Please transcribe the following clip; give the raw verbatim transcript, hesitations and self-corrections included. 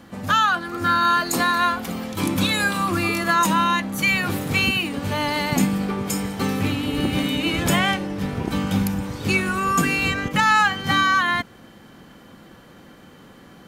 All of my love, you with a heart to feel it, feel it. You in the light.